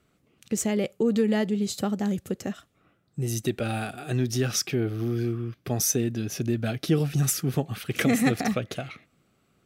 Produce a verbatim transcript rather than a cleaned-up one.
que ça allait au-delà de l'histoire d'Harry Potter. N'hésitez pas à nous dire ce que vous pensez de ce débat qui revient souvent à Fréquence neuf trois quarts.